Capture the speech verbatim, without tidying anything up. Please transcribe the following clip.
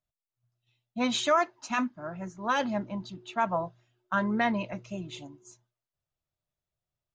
His short temper has led him into trouble on many occasions.